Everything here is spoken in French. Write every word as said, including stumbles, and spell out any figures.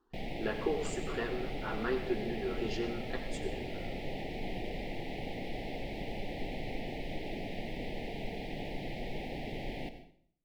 La Cour suprême a maintenu le régime actuel.